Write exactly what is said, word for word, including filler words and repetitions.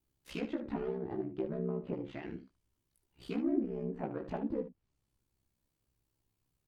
future time and a given location. Human beings have attempted